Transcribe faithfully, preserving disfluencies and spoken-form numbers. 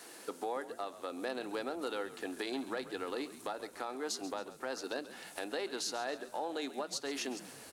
The board of uh, men and women that are convened regularly by the Congress and by the President, and they decide only what stations